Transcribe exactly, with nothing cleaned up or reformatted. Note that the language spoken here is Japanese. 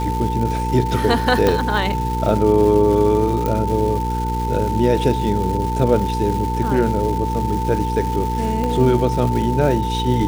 結婚しなさいよとか言って、はい。あのーあのー見合い写真を束にして持ってくるようなおばさんもいたりしたけど、そういうおばさんもいないし、